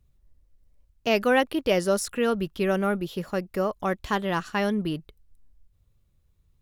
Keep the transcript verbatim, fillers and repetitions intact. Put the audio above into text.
এগৰাকী তেজষ্ক্ৰিয় বিকিৰণৰ বিশেষজ্ঞ অৰ্থাৎ ৰাসায়নবিদ